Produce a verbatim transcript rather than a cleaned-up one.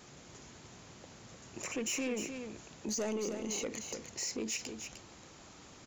включи в зале эффект свечки